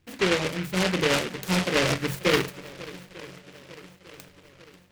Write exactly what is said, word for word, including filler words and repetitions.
Still in Salvador, the capital of the state.